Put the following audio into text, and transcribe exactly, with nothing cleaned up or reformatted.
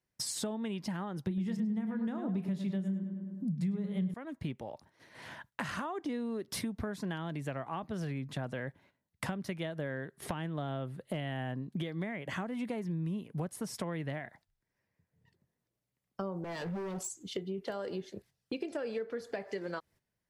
so many talents, but you just never know because she doesn't do it in front of people. How do two personalities that are opposite each other come together, find love, and get married? How did you guys meet? What's the story there? Oh man, who wants? Should you tell it? You should. You can tell your perspective, and I'll